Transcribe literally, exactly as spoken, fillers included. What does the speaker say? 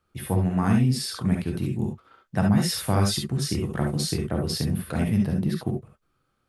de forma mais, como é que eu digo, da mais fácil possível para você, para você não ficar inventando desculpa.